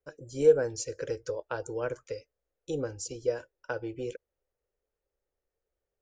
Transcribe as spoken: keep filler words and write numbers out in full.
lleva en secreto a Duarte y Mansilla a vivir